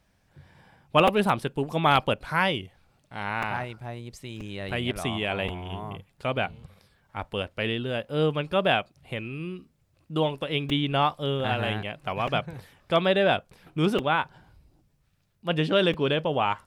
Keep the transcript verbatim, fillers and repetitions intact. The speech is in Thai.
วันรอบที่สามเสร็จปุ๊บก็มาเปิดไพ่อ่าไพ่ไพ่ยี่สิบสี่อะไรไพ่ยี่สิบสี่อะไรอย่างงี้ก็แบบอ่ะเปิดไปเรื่อยๆเออมันก็แบบเห็นดวงตัวเองดีเนาะเอออะไรเงี้ยแต่ว่าแบบก็ไม่ได้แบบรู้สึกว่ามันจะช่วยเลยกูได้ปะวะ